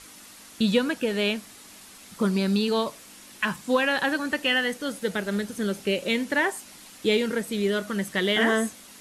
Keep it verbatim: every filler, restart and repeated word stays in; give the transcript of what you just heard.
Y yo me quedé con mi amigo afuera. Haz de cuenta que era de estos departamentos en los que entras y hay un recibidor con escaleras. Ajá.